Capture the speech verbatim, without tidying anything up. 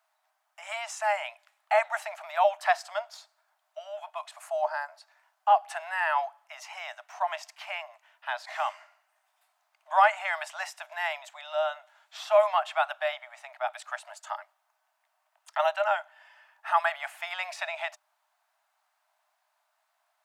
He's saying everything from the Old Testament, all the books beforehand, up to now is here. The promised king has come. Right here in this list of names, we learn so much about the baby we think about this Christmas time. And I don't know how maybe you're feeling sitting here